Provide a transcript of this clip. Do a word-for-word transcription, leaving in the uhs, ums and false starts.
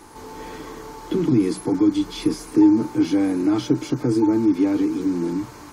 Trudno jest pogodzić się z tym, że nasze przekazywanie wiary innym